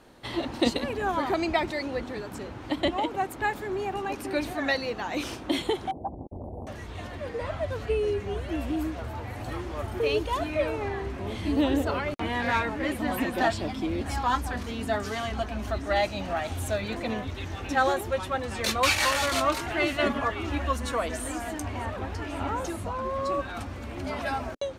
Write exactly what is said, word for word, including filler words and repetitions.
We're coming back during winter, that's it. No, that's bad for me. I don't like it. It's good for Melly and I. Little baby. Thank you. I'm sorry. And our businesses that sponsored these are really looking for bragging rights. So you can tell us which one is your most older, most creative, or people's choice. Awesome.